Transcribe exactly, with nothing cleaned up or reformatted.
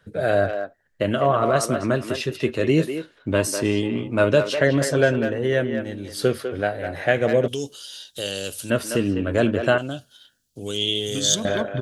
آه، لان اه هبقى اسمع عملت شيفت كارير، بس ما بداتش حاجه مثلا اللي هي من الصفر، لا يعني حاجه برضو آه، في نفس المجال بتاعنا و بالظبط.